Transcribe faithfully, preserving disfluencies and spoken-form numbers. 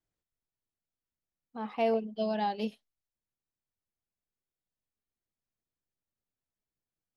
هحاول ادور عليه.